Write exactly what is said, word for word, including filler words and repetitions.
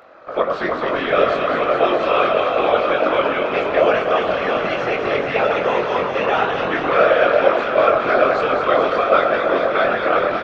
Por cinco días, la bolsa de los petróleo. Y ahora Estados Unidos dice que ya no condenará. Israel, por su parte, lanzó fuegos ataques contra Israel.